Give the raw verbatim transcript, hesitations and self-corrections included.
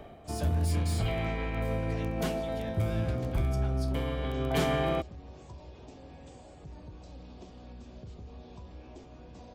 Synthesis. Okay, thank you, Ken, for that. That's kind of score.